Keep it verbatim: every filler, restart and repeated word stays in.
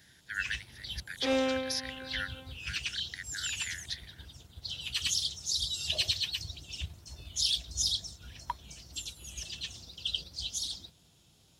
There were many things Petulant tried to say to the colonel, but did not dare to.